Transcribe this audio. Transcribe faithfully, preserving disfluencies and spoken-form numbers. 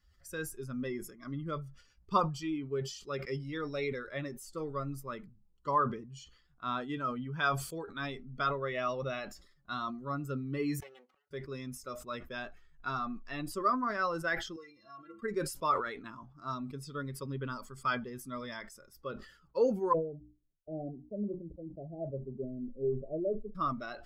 access is amazing. I mean, you have P U B G, which like a year later, and it still runs like garbage. Uh, you know, you have Fortnite Battle Royale that um, runs amazing and perfectly and stuff like that. Um, and so Realm Royale is actually um, in a pretty good spot right now, um, considering it's only been out for five days in early access. But overall, um, some of the complaints I have of the game is I like the combat.